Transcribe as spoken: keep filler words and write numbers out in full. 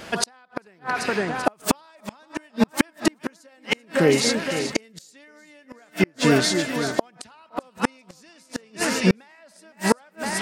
what's happening. happening. A five hundred fifty percent increase in Syrian refugees on top of the existing massive